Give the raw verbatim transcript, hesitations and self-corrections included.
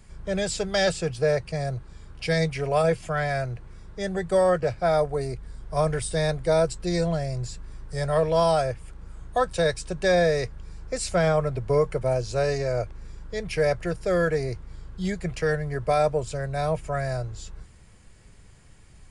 And it's a message that can change your life, friend, in regard to how we understand God's dealings in our life. Our text today is found in the book of Isaiah in chapter thirty. You can turn in your Bibles there now, friends.